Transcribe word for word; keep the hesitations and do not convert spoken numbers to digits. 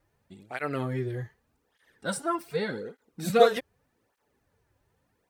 I don't know either. That's not fair. It's not.